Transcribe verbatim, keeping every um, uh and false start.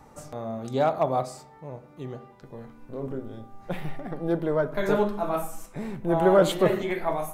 Я о вас. О, имя такое. Добрый день. Мне плевать. Как зовут о вас? Мне плевать, что... Игорь о вас.